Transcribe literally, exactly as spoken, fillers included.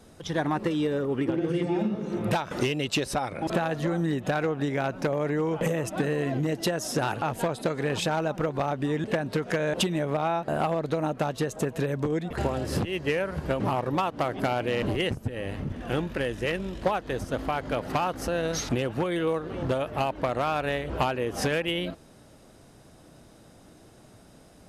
Facerea armatei obligatorie? Da, e necesară. Stagiul militar obligatoriu este necesar. A fost o greșeală probabil pentru că cineva a ordonat aceste treburi. Consider că armata care este în prezent poate să facă față nevoilor de apărare ale țării.